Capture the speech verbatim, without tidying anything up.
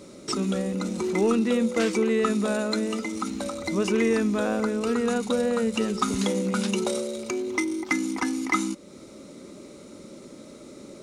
Sumeni fundi mpasulie mbawe, mpasulie mbawe walila kweche msumeni.